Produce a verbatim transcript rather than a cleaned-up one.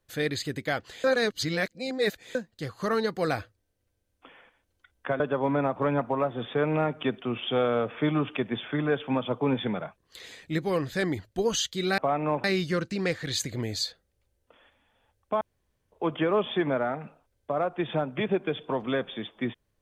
φέρει σχετικά. Ρε ψηλά, είμαι και χρόνια πολλά. Καλά και από μένα, χρόνια πολλά σε σένα και τους ε, φίλους και τις φίλες που μας ακούνε σήμερα. Λοιπόν, Θέμη, πώς κυλάει Πάνω... η γιορτή μέχρι στιγμής? Ο καιρός σήμερα, παρά τις αντίθετες προβλέψεις της